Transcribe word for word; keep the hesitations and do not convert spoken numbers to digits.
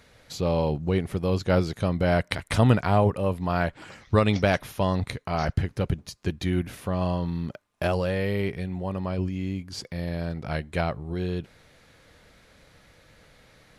So waiting for those guys to come back. Coming out of my running back funk, I picked up a, the dude from L A in one of my leagues, and I got rid